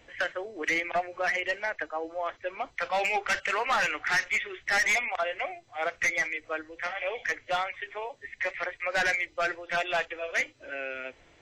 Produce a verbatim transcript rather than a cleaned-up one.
ሰው ወደ ኢማሙ ጋር ሄደና ተቃውሞ አሰማ ተቃውሞ ቀጥሎ ማለት ነው ከአዲሱ ስታዲየም ማለት ነው አራተኛ የሚባል ቦታ ነው ከዛ አንስቶ እስከ ፈረስ መጋላ የሚባል ቦታ አለ አደባባይ